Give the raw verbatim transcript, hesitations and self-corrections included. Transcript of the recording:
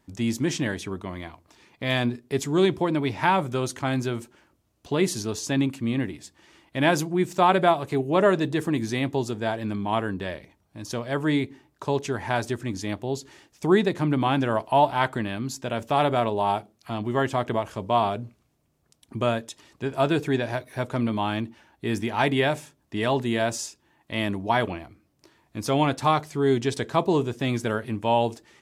these missionaries who were going out. And it's really important that we have those kinds of places, those sending communities. And as we've thought about, okay, what are the different examples of that in the modern day? And so every culture has different examples. Three that come to mind that are all acronyms that I've thought about a lot. Um, we've already talked about Chabad, but the other three that ha- have come to mind is the I D F, the L D S, and Y WAM. And so I want to talk through just a couple of the things that are involved